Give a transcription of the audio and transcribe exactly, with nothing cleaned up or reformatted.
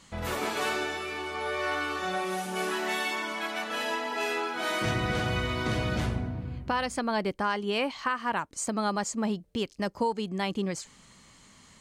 Para sa mga detalye, haharap sa mga mas mahigpit na COVID nineteen restrictions